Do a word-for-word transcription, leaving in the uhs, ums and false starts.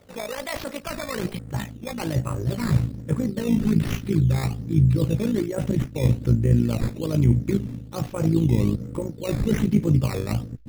Adesso che cosa volete? Dai, via dalle palle, vai! E questa è un quiz sfida i giocatori degli altri sport della scuola Newbie a fare un gol con qualsiasi tipo di palla.